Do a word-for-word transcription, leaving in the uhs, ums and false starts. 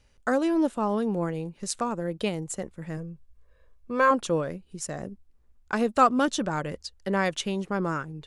Early on the following morning, his father again sent for him. "Mountjoy," he said, "I have thought much about it, and I have changed my mind.